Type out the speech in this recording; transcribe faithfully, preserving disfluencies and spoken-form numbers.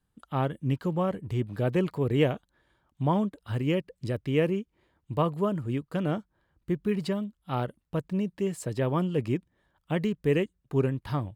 ᱟᱨ ᱱᱤᱠᱳᱵᱚᱨ ᱰᱷᱤᱯᱜᱟᱫᱮᱞ ᱠᱚ ᱨᱮᱭᱟᱜ mount Harriet ᱡᱟᱹᱛᱤᱭᱟᱹᱨᱤ ᱵᱟᱜᱽᱣᱟᱱ ᱦᱩᱭᱩᱜ ᱠᱟᱱᱟ ᱯᱤᱯᱤᱲᱡᱟᱝ ᱟᱨ ᱯᱟᱹᱛᱱᱤ ᱛᱮ ᱥᱟᱡᱟᱣᱟᱱ ᱞᱟᱹᱜᱤᱫ ᱟᱹᱰᱤ ᱯᱮᱨᱮᱡ ᱯᱩᱨᱚᱱ ᱴᱷᱟᱣ ᱾